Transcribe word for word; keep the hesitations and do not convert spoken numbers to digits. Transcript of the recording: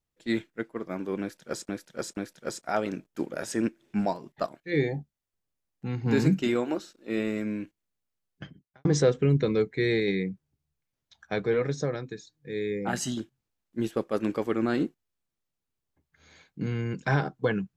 Aquí recordando nuestras, nuestras, nuestras aventuras en Malta. Sí. Entonces, ¿en Ujú. qué íbamos? Em, Ah, me estabas preguntando que algo de los restaurantes. ah, Eh, sí, mis papás nunca fueron ahí. mm, ah, bueno.